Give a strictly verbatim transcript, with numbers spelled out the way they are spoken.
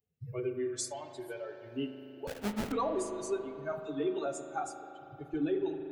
or that we respond to that are unique. What you could always do is that you can have the label as a password. If your label